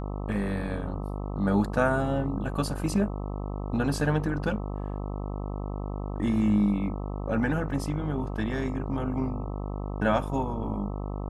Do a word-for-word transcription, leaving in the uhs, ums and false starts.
Eh, Me gustan las cosas físicas, no necesariamente virtual. Y al menos al principio me gustaría irme a algún trabajo